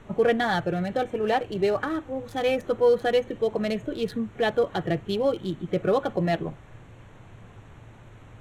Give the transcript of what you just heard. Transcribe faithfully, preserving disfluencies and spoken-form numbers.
no ocurre nada, pero me meto al celular y veo, ah, puedo usar esto, puedo usar esto y puedo comer esto, y es un plato atractivo y, y te provoca comerlo.